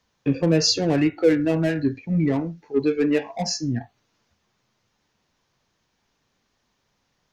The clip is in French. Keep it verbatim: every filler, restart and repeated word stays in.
Il suit une formation à l'École normale de Pyongyang pour devenir enseignant.